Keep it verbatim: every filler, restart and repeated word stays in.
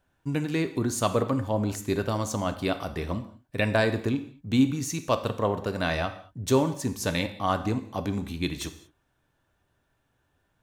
ലണ്ടനിലെ ഒരു സബർബൻ ഹോമിൽ സ്ഥിരതാമസമാക്കിയ അദ്ദേഹം രണ്ടായിരത്തിൽ ബി ബി സി പത്രപ്രവർത്തകനായ ജോൺ സിംപ്സണെ ആദ്യം അഭിമുഖീകരിച്ചു.